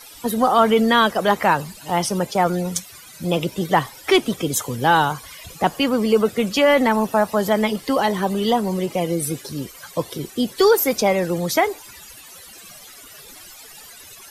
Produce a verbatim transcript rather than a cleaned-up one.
Semua orang dengar kat belakang. Rasa macam negatif lah ketika di sekolah. Tapi bila bekerja, nama Farah Fauzana itu alhamdulillah memberikan rezeki. Okey, itu secara rumusan.